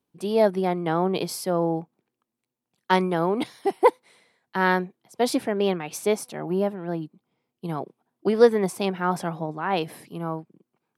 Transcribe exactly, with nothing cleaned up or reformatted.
idea of the unknown is so unknown, um, especially for me and my sister. We haven't really, you know, we've lived in the same house our whole life. You know,